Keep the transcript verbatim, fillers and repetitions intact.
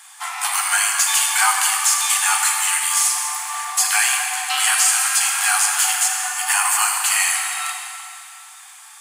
and we're made to keep our kids in our communities. Today, we have seventeen thousand kids in out-of-home care.